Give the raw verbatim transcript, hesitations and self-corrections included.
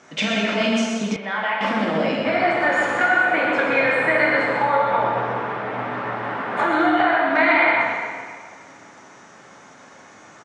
Attorney claims he did not act criminally. It is disgusting to me to sit in this courtroom and look at a man